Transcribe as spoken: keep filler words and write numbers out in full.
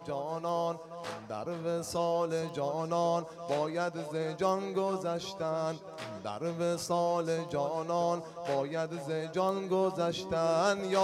جانان در وصال جانان باید ز جان گذشتن، در وصال جانان باید ز جان گذشتن.